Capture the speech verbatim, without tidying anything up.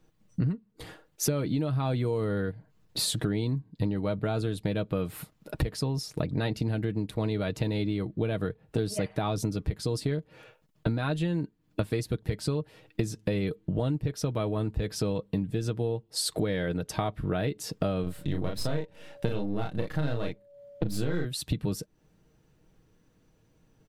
Mm-hmm. So you know how your screen in your web browser is made up of pixels, like nineteen twenty by ten eighty or whatever. There's yeah. like thousands of pixels here. Imagine a Facebook pixel is a one pixel by one pixel invisible square in the top right of your website that that kind of like observes people's